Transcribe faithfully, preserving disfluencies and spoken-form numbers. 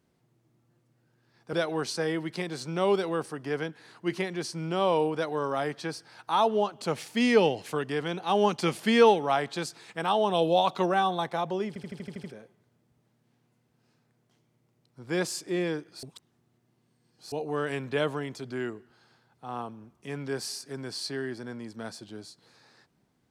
That we're saved. We can't just know that we're forgiven. We can't just know that we're righteous. I want to feel forgiven. I want to feel righteous. And I want to walk around like I believe that. This is what we're endeavoring to do um, in this, in this series and in these messages.